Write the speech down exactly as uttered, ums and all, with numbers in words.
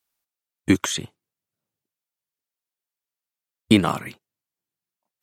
Yksi. Inari.